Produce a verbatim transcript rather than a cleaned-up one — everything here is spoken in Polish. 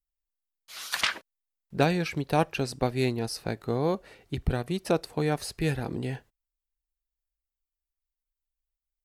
Dajesz mi tarczę zbawienia swego i prawica Twoja wspiera mnie.